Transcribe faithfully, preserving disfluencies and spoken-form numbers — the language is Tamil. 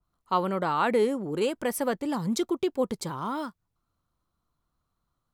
அவனோட ஆடு ஒரே பிரசவத்தில் அஞ்சு குட்டி போட்டுச்சா!